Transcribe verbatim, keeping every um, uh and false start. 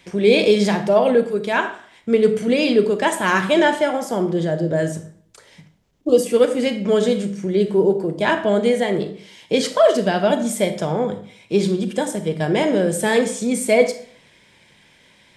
poulet et j'adore le coca, mais le poulet et le coca, ça n'a rien à faire ensemble déjà de base. Je me suis refusée de manger du poulet co- au coca pendant des années. Et je crois que je devais avoir dix-sept ans. Et je me dis, putain, ça fait quand même euh, cinq, six, sept.